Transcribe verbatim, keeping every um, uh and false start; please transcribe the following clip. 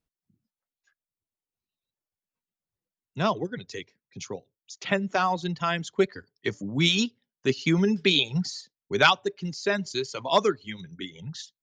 No, we're going to take control. It's ten thousand times quicker. If we, the human beings, without the consensus of other human beings,